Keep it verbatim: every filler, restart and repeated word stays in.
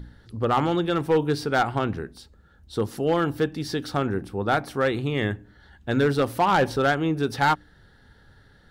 but I'm only going to focus it at hundreds. So four and fifty-six hundredths, well, that's right here. And there's a five, so that means it's half.